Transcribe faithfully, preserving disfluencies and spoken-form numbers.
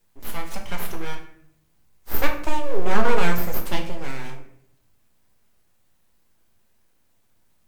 sense a customer, something no one else is taking on.